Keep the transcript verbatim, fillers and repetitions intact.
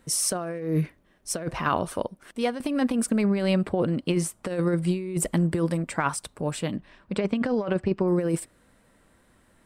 is so, so powerful. The other thing that I think is going to be really important is the reviews and building trust portion, which I think a lot of people really